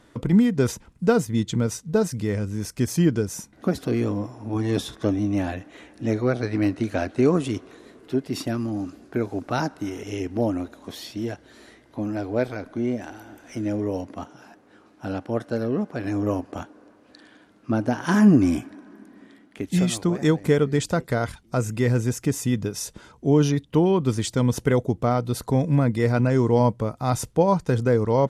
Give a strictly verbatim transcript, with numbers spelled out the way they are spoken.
oprimidas, das vítimas das guerras esquecidas. Questo io voglio sottolineare, le guerre dimenticate. Oggi tutti siamo preoccupati, e è buono che così sia, con la guerra qui in Europa, alla porta dell'Europa in Europa. Ma da anni Isto eu quero destacar, as guerras esquecidas. Hoje todos estamos preocupados com uma guerra na Europa, às portas da Europa.